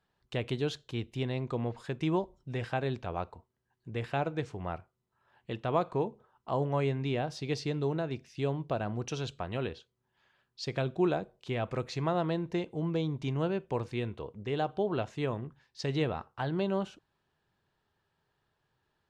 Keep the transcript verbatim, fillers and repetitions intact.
que aquellos que tienen como objetivo dejar el tabaco, dejar de fumar. El tabaco, aún hoy en día, sigue siendo una adicción para muchos españoles. Se calcula que aproximadamente un veintinueve por ciento de la población se lleva al menos